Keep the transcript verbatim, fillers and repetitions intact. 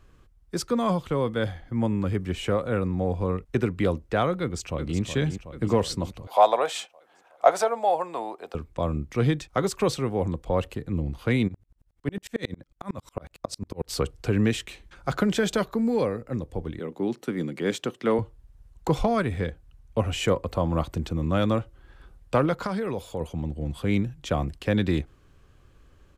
Is go náth leo bheith man na hibre seo ar an móthir idir beal dearg agus tráigínse i gcórsnachtá. Chálaris, agus ar an móthir nó idir barn drohid agus crosar a bhór na páirce in nún chain. Buinit féin annach chraich as an dort soit termisk. A chun teisteach go mór ar na pobl ar gúlta hí na géisteach leo, go háirithe or seo atá marachtain na naonar, dar le caithear le chorcham an gún chain John Kennedy.